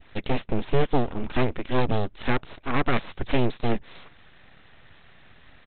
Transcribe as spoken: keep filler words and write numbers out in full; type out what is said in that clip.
at kaste en cirkel omkring begrebet tabt arbejdsfortjeneste.